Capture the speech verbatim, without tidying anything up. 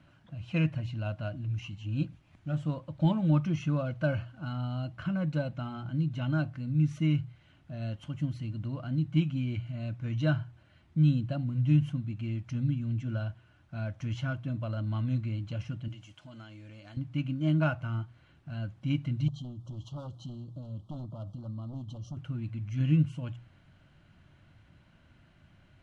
헤르타실라다 림시지 그래서 공로 모두 쉬어다 캐나다다 아니 자나 그 미세 초중세도 아니 되게 베자 니다 문든 숨비게 좀 용줄라 트샤트는 발라 마메게 자쇼든지 토나 요래 아니 되게 nen가다 데든지 트샤치 또 바딜 마메 자쇼토이게 주린 소